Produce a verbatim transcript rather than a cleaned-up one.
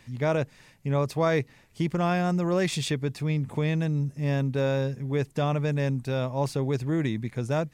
You got to, you know, it's why keep an eye on the relationship between Quinn and, and uh, with Donovan and uh, also with Rudy, because that